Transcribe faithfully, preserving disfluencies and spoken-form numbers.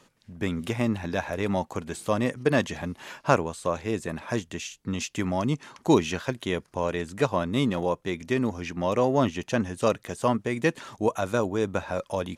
بنگهن هلا هرما کردستان بنجهن هر وصا هیزن حشد نشتیمانی کو جخلکی پارێزگەها نینەوە پێکدێن و هژمارە وان ji چەند هزار کەسان پێکدێت و ئەvە wê bi alî